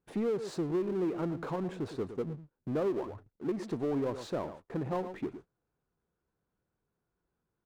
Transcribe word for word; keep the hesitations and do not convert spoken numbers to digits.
If you are serenely unconscious of them, no one, least of all yourself, can help you.